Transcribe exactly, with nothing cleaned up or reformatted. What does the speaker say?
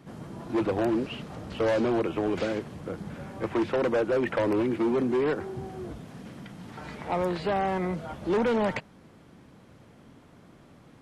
with the horns, so I know what it's all about. But if we thought about those kind of things, we wouldn't be here. I was um, loading a